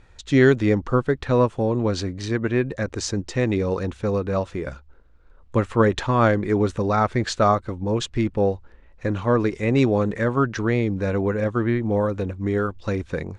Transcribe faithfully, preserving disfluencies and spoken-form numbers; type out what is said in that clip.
Last year, the imperfect telephone was exhibited at the Centennial in Philadelphia, but for a time it was the laughingstock of most people, and hardly anyone ever dreamed that it would ever be more than a mere plaything.